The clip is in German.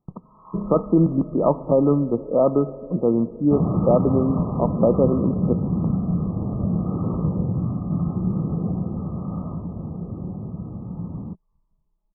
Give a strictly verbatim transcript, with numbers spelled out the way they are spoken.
Trotzdem blieb die Aufteilung des Erbes unter den vier Sterbenden auch weiterhin umstritten.